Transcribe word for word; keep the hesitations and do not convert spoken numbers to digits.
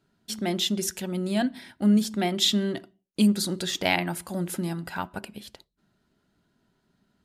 nicht Menschen diskriminieren und nicht Menschen irgendwas unterstellen aufgrund von ihrem Körpergewicht.